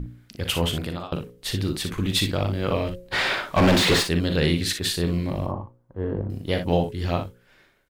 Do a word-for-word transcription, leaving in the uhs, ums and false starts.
jeg tror sådan generelt tillid til politikerne, og om man skal stemme eller ikke skal stemme, og øh, ja, hvor vi har